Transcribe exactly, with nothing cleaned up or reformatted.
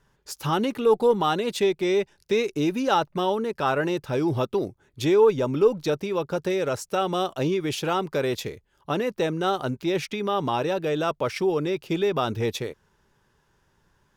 સ્થાનિક લોકો માને છે કે તે એવી આત્માઓને કારણે થયું હતું જેઓ યમલોક જતી વખતે રસ્તામાં અહીં વિશ્રામ કરે છે અને તેમના અંત્યેષ્ટિમાં માર્યા ગયેલા પશુઓને ખીલે બાંધે છે.